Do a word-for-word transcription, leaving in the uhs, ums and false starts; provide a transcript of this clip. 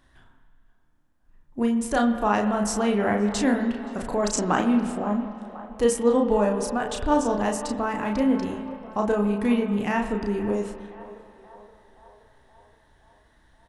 When some five months later I returned, of course in my uniform, this little boy was much puzzled as to my identity, although he greeted me affably with,